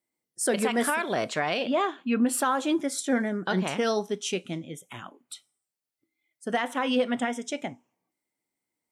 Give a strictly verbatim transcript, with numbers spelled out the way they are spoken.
So it's you're that cartilage, right? Yeah. You're massaging the sternum okay. until the chicken is out. So that's how you hypnotize a chicken.